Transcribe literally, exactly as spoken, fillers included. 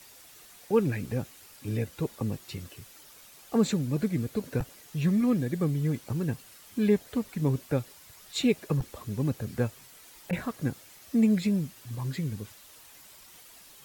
ꯑꯣꯟꯂꯥꯏꯟꯗ ꯂꯦꯞꯇꯣꯞ ꯑꯃ ꯆꯦꯟꯈꯤ, ꯑꯃꯁꯨꯡ ꯃꯗꯨꯒꯤ ꯃꯇꯨꯡꯗ ꯌꯨꯝꯂꯣꯟꯅꯔꯤꯕ ꯃꯤꯑꯣꯏ ꯑꯃꯅ ꯂꯦꯞꯇꯣꯞꯀꯤ ꯃꯍꯨꯠꯇ ꯆꯦꯛ ꯑꯃ ꯐꯪꯕ ꯃꯇꯝꯗ ꯑꯩꯍꯥꯛꯅ ꯅꯤꯡꯖꯤꯡ ꯃꯥꯡꯖꯤꯡꯅꯕ